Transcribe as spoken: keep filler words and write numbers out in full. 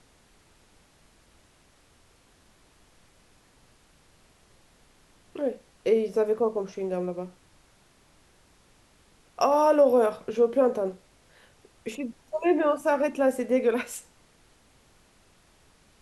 Ouais. Et ils avaient quoi comme chewing-gum là-bas? Oh, l'horreur, je veux plus entendre. Je suis désolée, mais on s'arrête là, c'est dégueulasse.